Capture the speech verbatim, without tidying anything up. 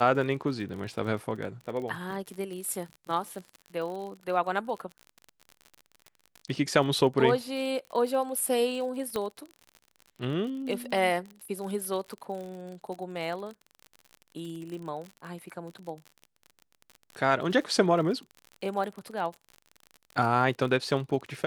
nada nem cozida, mas tava refogada. Tava bom. Ai, que delícia. Nossa, deu, deu água na boca. E o que, que você almoçou por aí? Hoje, hoje eu almocei um risoto. Hum. Eu, é, fiz um risoto com cogumelo e limão. Ai, fica muito bom. Cara, onde é que você mora mesmo? Eu moro em Portugal. Ah, então deve ser um pouco diferente.